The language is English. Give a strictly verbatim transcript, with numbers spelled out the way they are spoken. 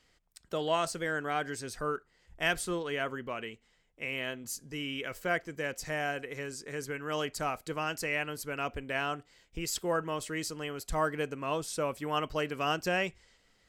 the loss of Aaron Rodgers has hurt absolutely everybody. And the effect that that's had has, has been really tough. Davante Adams has been up and down. He scored most recently and was targeted the most. So if you want to play Davante,